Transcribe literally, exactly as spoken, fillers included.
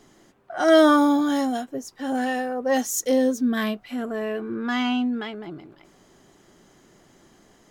Oh, I love this pillow. This is my pillow. Mine, mine, mine, mine, mine.